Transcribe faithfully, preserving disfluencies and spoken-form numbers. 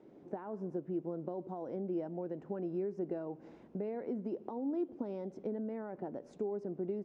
Thousands of people in Bhopal, India, more than twenty years ago. Bayer is the only plant in America that stores and produces